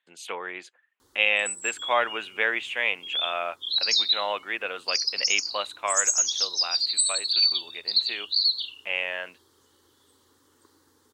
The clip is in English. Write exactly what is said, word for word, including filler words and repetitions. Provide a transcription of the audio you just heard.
and stories. And this card was very strange. Uh, I think we can all agree that it was like an A plus card until the last two fights, which we will get into. And